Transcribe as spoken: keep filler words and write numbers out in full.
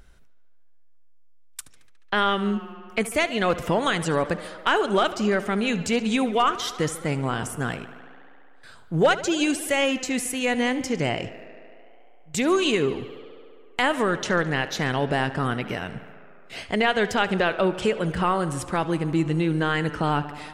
Um, instead, you know what, the phone lines are open. I would love to hear from you. Did you watch this thing last night? What do you say to C N N today? Do you ever turn that channel back on again? And now they're talking about, oh, Caitlin Collins is probably going to be the new nine o'clock